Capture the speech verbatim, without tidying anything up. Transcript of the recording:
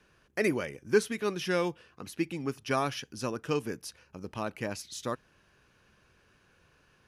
Anyway, this week on the show, I'm speaking with Josh Zelikovic of the podcast Start.